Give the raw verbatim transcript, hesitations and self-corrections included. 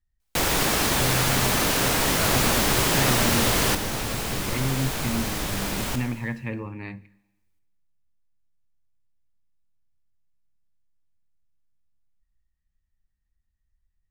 يعني ممكن ممكن نعمل حاجات حلوة هناك.